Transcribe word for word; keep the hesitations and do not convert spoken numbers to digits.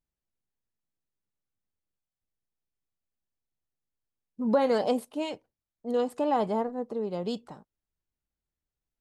Bueno, es que no es que la vayas a retribuir ahorita.